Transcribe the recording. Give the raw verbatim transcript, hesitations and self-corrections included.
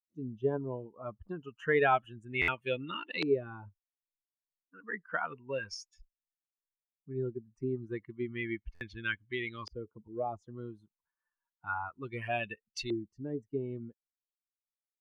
in general, uh, potential trade options in the outfield. Not a uh, not a very crowded list. When you look at the teams that could be maybe potentially not competing, also a couple roster moves. Uh, look ahead to tonight's game